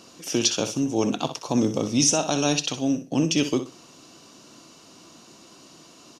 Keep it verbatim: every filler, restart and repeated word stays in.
Gipfeltreffen wurden Abkommen über Visaerleichterung und die Rück